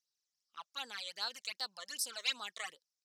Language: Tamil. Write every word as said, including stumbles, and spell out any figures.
அப்பா நான் ஏதாவது கேட்டா பதில் சொல்லவே மாட்டாரு.